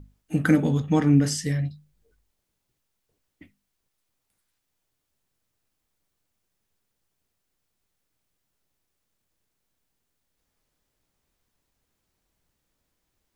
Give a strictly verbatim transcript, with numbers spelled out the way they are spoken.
ممكن ابقى بتمرن بس يعني.